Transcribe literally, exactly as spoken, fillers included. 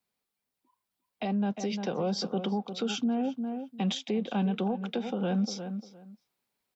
Ändert sich der äußere Druck zu schnell, entsteht eine Druckdifferenz.